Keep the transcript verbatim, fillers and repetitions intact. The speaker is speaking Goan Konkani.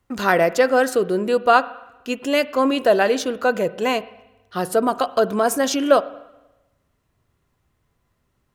भाड्याचें घर सोदून दिवपाक कितलें कमी दलाली शुल्क घेतलें हाचो म्हाका अदमास नाशिल्लो.